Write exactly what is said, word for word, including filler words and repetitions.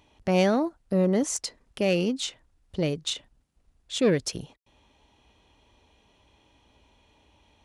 bail, earnest, gage, pledge, surety.